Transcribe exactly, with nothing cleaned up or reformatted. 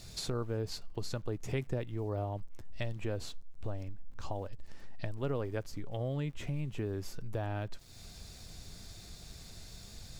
service will simply take that U R L and just plain call it. And literally that's the only changes that